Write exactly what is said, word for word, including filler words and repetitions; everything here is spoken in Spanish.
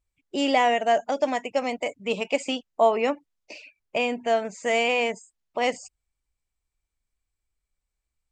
y la verdad automáticamente dije que sí, obvio. Entonces, pues